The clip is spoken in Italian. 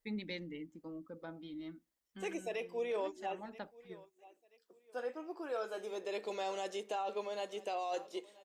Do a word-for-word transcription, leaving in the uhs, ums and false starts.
Quindi pendenti comunque, bambini. Sai che sarei Mm, da me c'era curiosa, molta più. sarei proprio curiosa di vedere com'è una gita, come una gita oggi.